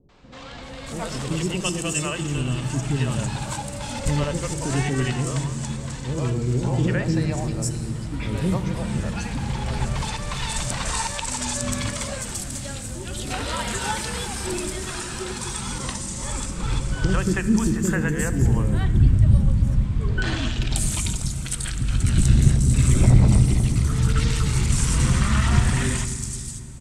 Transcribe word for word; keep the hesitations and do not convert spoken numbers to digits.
Je dis quand tu vas démarrer, tu donnes un coup de pied dans la coque pour décoller les bords. Ok, ça y est, range là. Donc je rentre là. Genre une sept pouces, c'est très agréable pour... Euh...